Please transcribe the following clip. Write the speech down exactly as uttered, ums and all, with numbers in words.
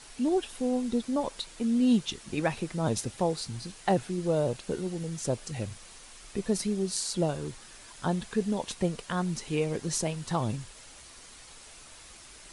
Lord Fawn did not immediately recognise the falseness of every word that the woman said to him, because he was slow, and could not think and hear at the same time.